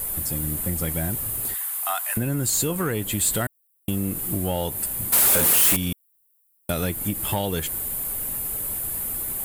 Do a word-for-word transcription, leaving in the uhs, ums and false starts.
and things like that. Uh, and then in the Silver Age, you start seeing Walt achieve, uh, like, eat polished